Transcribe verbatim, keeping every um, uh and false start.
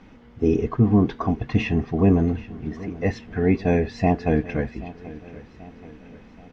The equivalent competition for women is the Espirito Santo Trophy.